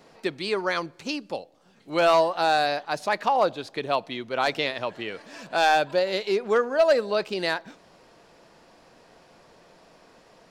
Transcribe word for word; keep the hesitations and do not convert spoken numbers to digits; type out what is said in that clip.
to be around people. Well, uh, a psychologist could help you, but I can't help you. Uh, but it, it, we're really looking at